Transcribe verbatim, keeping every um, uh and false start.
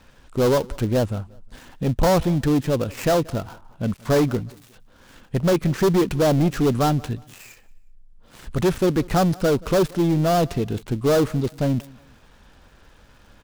grow up together, imparting to each other shelter and fragrance. It may contribute to their mutual advantage. But if they become so closely united as to grow from the same